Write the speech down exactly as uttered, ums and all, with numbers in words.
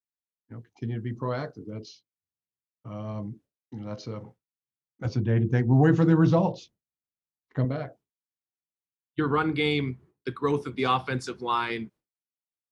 you know, continue to be proactive. That's, um, you know, that's a, that's a day to day. We'll wait for the results to come back. Your run game, the growth of the offensive line,